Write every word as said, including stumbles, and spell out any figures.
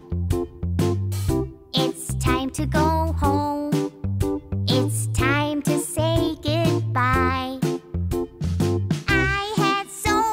It's time to go home. It's time to say goodbye.